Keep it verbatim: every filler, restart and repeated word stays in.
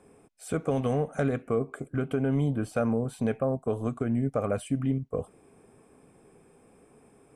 Cependant, à l'époque, l'autonomie de Samos n'est pas encore reconnue par la Sublime Porte.